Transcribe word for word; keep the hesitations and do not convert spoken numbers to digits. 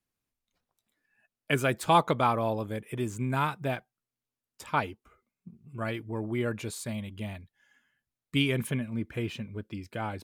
as I talk about all of it, it is not that type, right, where we are just saying, again, be infinitely patient with these guys.